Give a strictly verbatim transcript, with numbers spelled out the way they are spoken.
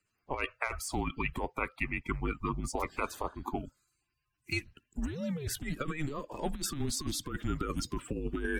I absolutely got that gimmick and was like, that's fucking cool. It really makes me, I mean, obviously we've sort of spoken about this before where